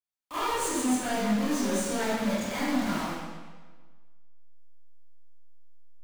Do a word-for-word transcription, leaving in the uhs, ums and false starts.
Offices by the business like it anyhow.